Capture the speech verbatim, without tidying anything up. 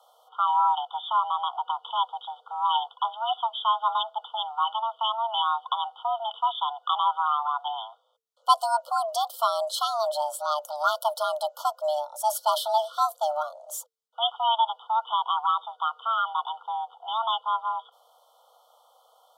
Priority to show amendment with their kids, which is great, as research shows a link between regular family meals and improved nutrition and overall well-being. But the report did find challenges like lack of time to cook meals, especially healthy ones. We created a toolkit at Welch's dot com that includes meal makeovers,